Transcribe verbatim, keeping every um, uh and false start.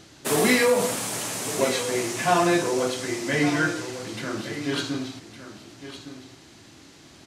The wheel, what's being counted or what's being measured in terms of distance, in terms of distance.